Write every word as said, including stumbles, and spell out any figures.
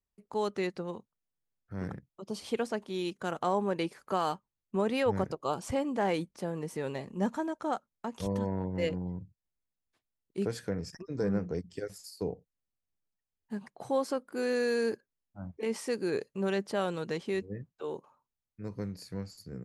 行というと、はい。私、弘前から青森行くか、盛岡はい。とか仙台行っちゃうんですよね。なかなかあ秋田ってあ、い、確かに仙台なんうん、か行きやすそなんか高速う。はい。ですぐ乗れちゃうので、ヒュッね、と、こんな感じしますね。